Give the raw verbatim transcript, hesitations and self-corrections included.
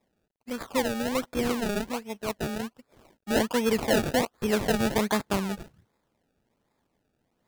Los juveniles tienen los ojos relativamente blanco grisáceo y los ojos son castaños.